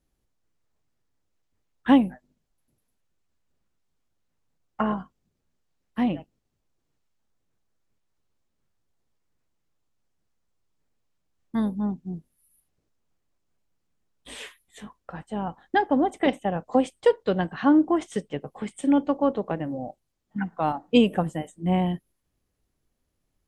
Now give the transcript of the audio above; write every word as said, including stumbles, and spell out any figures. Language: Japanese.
はい。あ、はい。うん、うん、うん。そっか。じゃあ、なんかもしかしたら個室、ちょっとなんか半個室っていうか個室のとことかでも、なんかいいかもしれないですね。